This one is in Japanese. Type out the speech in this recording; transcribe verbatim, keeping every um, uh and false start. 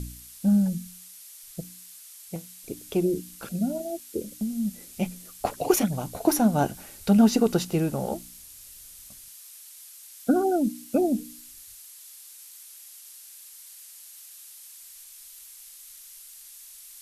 うん。やっていけるかなって。うん。え、ココさんはココさんはどんなお仕事してるの？うん、うん。